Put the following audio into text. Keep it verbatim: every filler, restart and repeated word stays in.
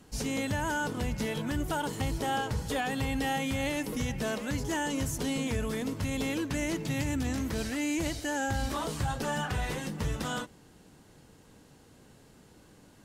شيل الرجل من فرحته جعلنا يفيد الرجل صغير ويمتلي البيت من ذريته. مرحبا